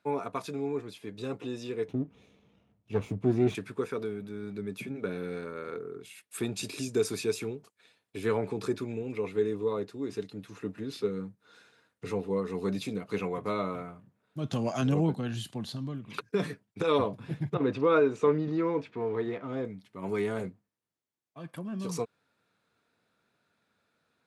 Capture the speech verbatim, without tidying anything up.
À partir du moment où je me suis fait bien plaisir et tout, genre je suis posé, je sais plus quoi faire de de de mes thunes, bah, je fais une petite liste d'associations. Je vais rencontrer tout le monde, genre je vais les voir et tout et celle qui me touche le plus, heu, j'envoie j'envoie des thunes. Après j'envoie pas Ouais, tu envoies un euro quoi, juste pour le symbole, quoi. Non, non, mais tu vois, cent millions tu peux envoyer un M, tu peux envoyer un M. Ah quand même, sur hein. cent